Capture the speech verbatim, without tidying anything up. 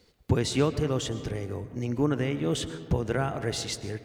Pues yo te los entrego, ninguno de ellos podrá resistirte.